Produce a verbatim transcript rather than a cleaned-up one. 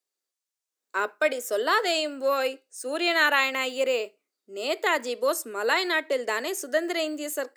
அப்படி சொல்லாதேயும் போய் சூரியநாராயண ஐயரே, நேதாஜி போஸ் மலாய் நாட்டில் தானே சுதந்திர இந்திய சர்க்கார்